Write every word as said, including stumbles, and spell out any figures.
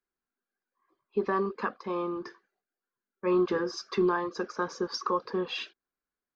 He then captained Rangers to nine successive Scottish